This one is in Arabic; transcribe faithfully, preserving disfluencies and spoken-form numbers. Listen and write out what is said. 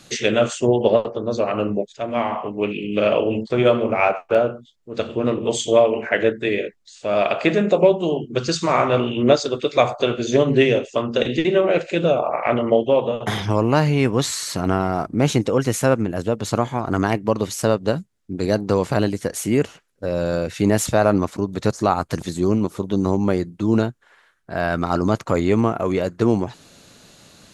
لنفسه بغض النظر عن المجتمع وال- والقيم والعادات وتكوين الأسرة والحاجات ديت. فأكيد أنت برضو بتسمع عن الناس اللي بتطلع في التلفزيون ديت، فأنت اديني رأيك كده عن الموضوع ده. والله بص، انا ماشي، انت قلت السبب من الاسباب، بصراحه انا معاك برضو في السبب ده. بجد هو فعلا ليه تاثير. آه، في ناس فعلا المفروض بتطلع على التلفزيون، المفروض ان هم يدونا آه، معلومات قيمه او يقدموا